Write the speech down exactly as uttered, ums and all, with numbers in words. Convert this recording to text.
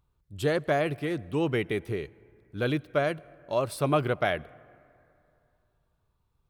جے paid کے دو بیٹے تھے، للت پیڈ اور سمگرا پیڈ۔